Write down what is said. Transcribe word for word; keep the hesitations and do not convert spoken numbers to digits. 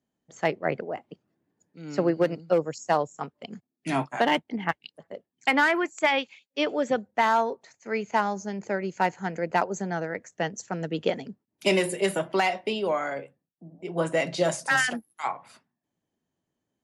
website right away. Mm-hmm. So we wouldn't oversell something. Okay. But I've been happy with it. And I would say it was about three thousand dollars, three thousand five hundred dollars. That was another expense from the beginning. And is is a flat fee, or was that just to um, start off?